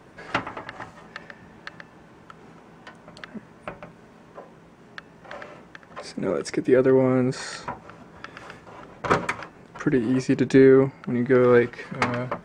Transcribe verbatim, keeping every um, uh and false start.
So now let's get the other ones. Pretty easy to do when you go like uh,